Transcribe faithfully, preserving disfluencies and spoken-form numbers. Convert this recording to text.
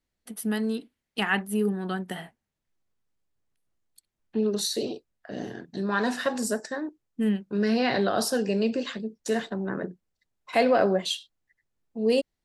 تتمني يعدي والموضوع انتهى؟ بصي، آه، المعاناة في حد ذاتها مم. ما هي إلا أثر جانبي لحاجات كتير احنا بنعملها، حلوة أو وحشة.